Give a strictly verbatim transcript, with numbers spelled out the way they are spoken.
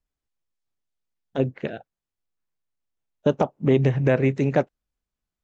agak tetap beda dari tingkat